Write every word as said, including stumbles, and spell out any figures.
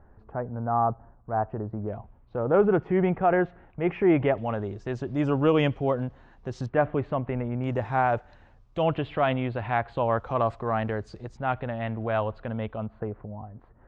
tighten the knob, ratchet as you go. So those are the tubing cutters. Make sure you get one of these. These are, these are really important. This is definitely something that you need to have. Don't just try and use a hacksaw or a cutoff grinder. It's, it's not going to end well. It's going to make unsafe lines.